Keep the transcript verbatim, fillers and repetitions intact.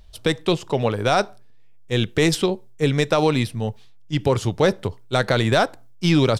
aspectos como la edad, el peso, el metabolismo y, por supuesto, la calidad y duración